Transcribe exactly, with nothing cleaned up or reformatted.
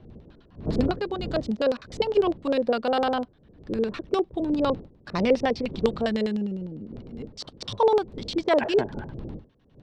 생각해 보니까 진짜 학생 기록부에다가 그 학교 폭력 가해 사실 기록하는 첫 첫 시작이